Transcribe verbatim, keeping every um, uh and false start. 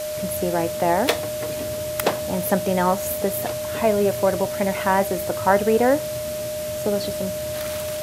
You can see right there. And something else this highly affordable printer has is the card reader. So those are some